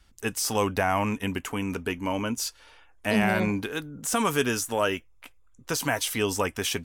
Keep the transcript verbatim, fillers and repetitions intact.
it slowed down in between the big moments. And mm-hmm. some of it is like, this match feels like this should